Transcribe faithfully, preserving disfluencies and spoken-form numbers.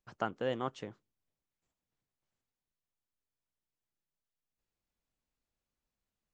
bastante de noche.